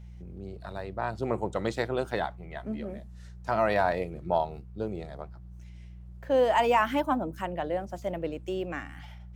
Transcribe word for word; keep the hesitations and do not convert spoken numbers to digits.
มีอะไรบ้างซึ่งมันคงจะไม่ใช่แค่เรื่องขยะเพียงอย่างเดียวเนี่ยทางอารยาเองเนี่ยมองเรื่องนี้ยังไงบ้างครับคืออารยาให้ความสำคัญกับเรื่อง sustainability มา